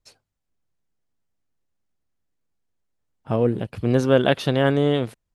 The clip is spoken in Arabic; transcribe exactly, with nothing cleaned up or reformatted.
هقول لك بالنسبة للأكشن يعني،